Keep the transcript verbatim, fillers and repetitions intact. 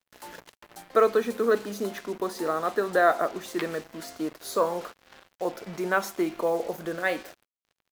Protože tuhle písničku posílá Matilda a už si jdeme pustit song od Dynasty Call of the Night.